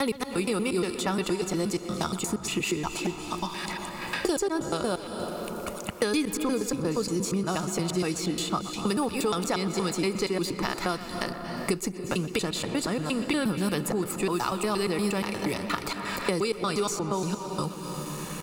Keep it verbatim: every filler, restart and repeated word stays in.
那里有一个有面有章，有一个简单简讲句是需要哦。这这个呃，一直做的这个过程前面讲先是会吃上，我们就我们说讲我们其实这个故事看到个这个病病因为讲病病很多人在不觉得我觉得的人专业人谈，我也希望我们以后。